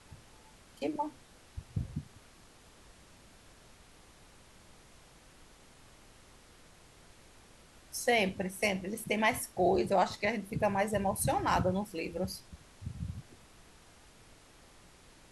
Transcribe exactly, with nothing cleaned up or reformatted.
Que bom. Sempre, sempre. Eles têm mais coisa. Eu acho que a gente fica mais emocionada nos livros.